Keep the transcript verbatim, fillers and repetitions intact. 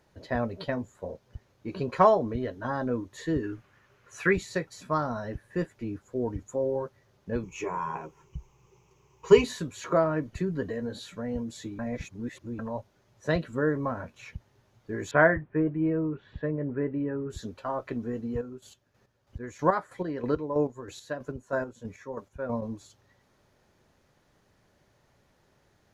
the town of Kempful. You can call me at nine oh two, three six five, five oh four four. No jive. Please subscribe to the Dennis Ramsey channel. Thank you very much. There's art videos, singing videos, and talking videos. There's roughly a little over seven thousand short films.